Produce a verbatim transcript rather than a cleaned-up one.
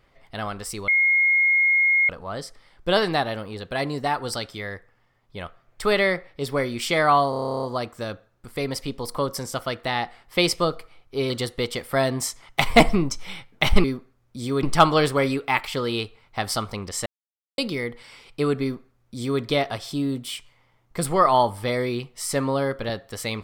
and I wanted to see what, what it was. But other than that, I don't use it. But I knew that was like your, you know, Twitter is where you share all like the famous people's quotes and stuff like that. Facebook is just bitch at friends, and and you, you and Tumblr is where you actually have something to say. I figured it would be you would get a huge, because we're all very similar, but at the same